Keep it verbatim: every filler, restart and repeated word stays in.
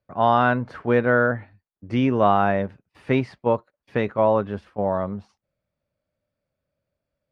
on Twitter, DLive, Facebook, Fakeologist forums.